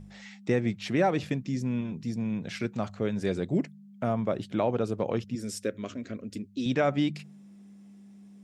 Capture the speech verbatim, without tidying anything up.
Der wiegt schwer, aber ich finde diesen, diesen Schritt nach Köln sehr, sehr gut, ähm, weil ich glaube, dass er bei euch diesen Step machen kann und den Eder-Weg